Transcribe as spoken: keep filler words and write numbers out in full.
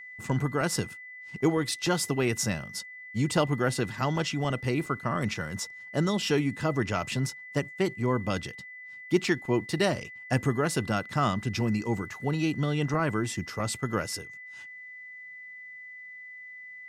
from Progressive. It works just the way it sounds. You tell Progressive how much you want to pay for car insurance, and they'll show you coverage options that fit your budget. Get your quote today at Progressive dot com to join the over twenty-eight million drivers who trust Progressive.